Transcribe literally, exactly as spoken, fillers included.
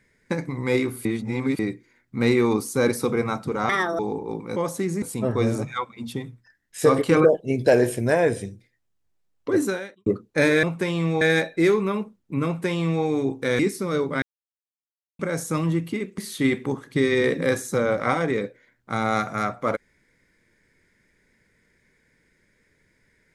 Meio filme, meio série sobrenatural, ou, possa existir assim, coisas Aham. realmente. Você Só que ela, acredita em telecinese? pois é, é, não tenho, é, eu não, não tenho é, isso, eu, a impressão de que existe, porque essa área, a, a